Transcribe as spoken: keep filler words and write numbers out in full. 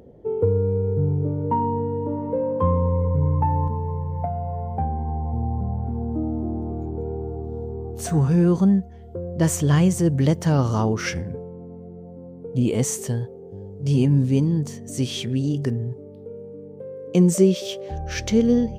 Zu hören das leise Blätterrauschen, die Äste, die im Wind sich wiegen, in sich still